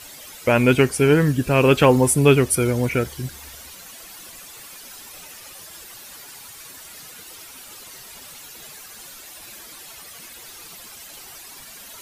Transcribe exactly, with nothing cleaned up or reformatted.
Ben de çok severim. Gitarda çalmasını da çok seviyorum o şarkıyı.